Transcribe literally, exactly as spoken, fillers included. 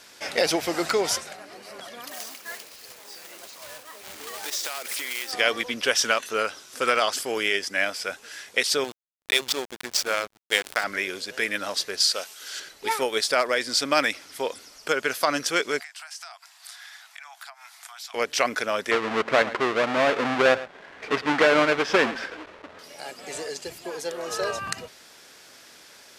Yeah, it's all for a good cause. This started a few years ago. We've been dressing up for the, for the last four years now, so it's all it was all because uh, we had family who's been in the hospice. So we yeah. thought we'd start raising some money. Thought put a bit of fun into it. We'll get dressed up. It all come from a sort of a drunken idea when we were playing pool one night, and uh, it's been going on ever since. And is it as difficult as everyone says?